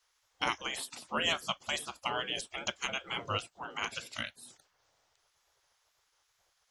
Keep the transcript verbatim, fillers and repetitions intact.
At least three of the police authority's independent members were magistrates.